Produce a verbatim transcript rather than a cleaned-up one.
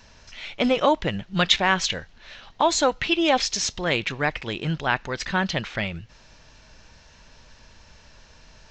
And they open much faster. Also, P D Fs display directly in Blackboard's content frame.